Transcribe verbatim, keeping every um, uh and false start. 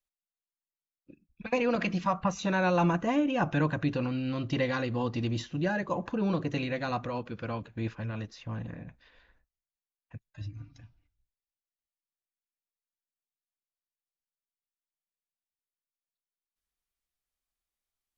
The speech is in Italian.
Magari uno che ti fa appassionare alla materia, però capito, non, non ti regala i voti, devi studiare, co- oppure uno che te li regala proprio, però che poi fai la lezione. È pesante.